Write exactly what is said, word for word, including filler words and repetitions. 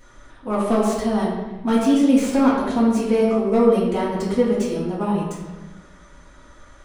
Or a false turn might easily start the clumsy vehicle rolling down the declivity on the right.